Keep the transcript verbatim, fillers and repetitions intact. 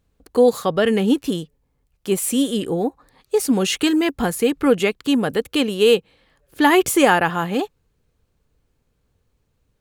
کو خبر نہیں تھی کہ سی ای او اس مشکل میں پھنسے پروجیکٹ کی مدد کے لیے فلائٹ سے آ رہا ہے؟